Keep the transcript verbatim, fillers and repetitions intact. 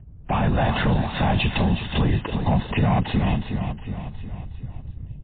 bilateral sagittal split of the abdomen.